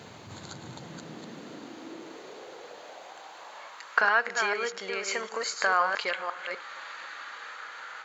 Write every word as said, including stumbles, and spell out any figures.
Как делать лесенку сталкер?